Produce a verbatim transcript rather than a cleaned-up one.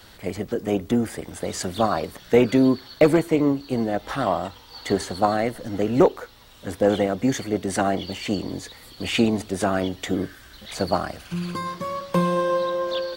that they do things, they survive. They do everything in their power to survive, and they look as though they are beautifully designed machines, machines designed to survive.